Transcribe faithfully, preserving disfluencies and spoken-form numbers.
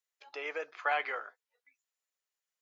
David Prager.